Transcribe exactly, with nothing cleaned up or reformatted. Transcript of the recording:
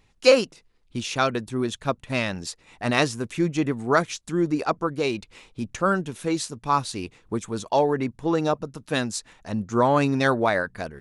"Gate!" he shouted through his cupped hands, and as the fugitive rushed through the upper gate, he turned to face the posse, which was already pulling up at the fence and drawing their wire cutters.